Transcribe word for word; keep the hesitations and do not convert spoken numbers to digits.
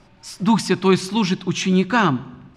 Дух Святой служит ученикам.